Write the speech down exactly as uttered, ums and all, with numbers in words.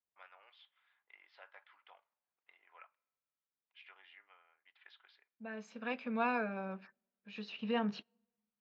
permanence et ça attaque tout le temps et voilà. Je te résume, heu, vite fait ce que c'est. Bah, c'est vrai que moi, heu, je suivais un petit